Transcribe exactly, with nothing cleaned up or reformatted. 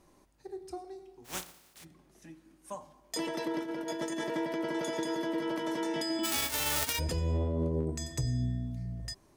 Hit it, Tony. One, two, three, four.